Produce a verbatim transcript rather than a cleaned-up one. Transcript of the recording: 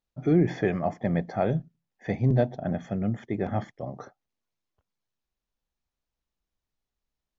Ölfilm auf dem Metall verhindert eine vernünftige Haftung.